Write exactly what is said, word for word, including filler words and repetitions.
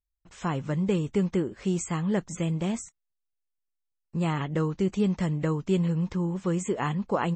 phải vấn đề tương tự khi sáng lập Zendesk. Nhà đầu tư thiên thần đầu tiên hứng thú với dự án của anh